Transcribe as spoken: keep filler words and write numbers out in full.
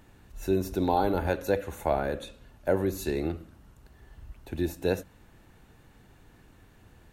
since the miner had sacrificed everything to this destiny.